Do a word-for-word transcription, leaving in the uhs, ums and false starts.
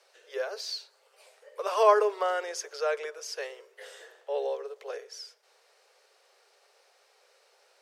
Yes, but the heart of man is exactly the same all over the place.